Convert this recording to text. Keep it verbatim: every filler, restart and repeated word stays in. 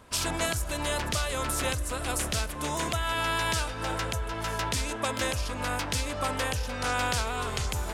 Места нет в моем сердце, оставь туман. Ты помешана, ты помешана.